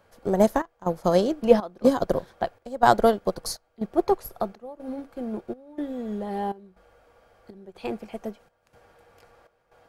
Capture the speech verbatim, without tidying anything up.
منافع او فوائد ليها اضرار ليها اضرار طيب ايه بقى اضرار البوتوكس؟ البوتوكس اضراره ممكن نقول لما بيتحقن في الحته دي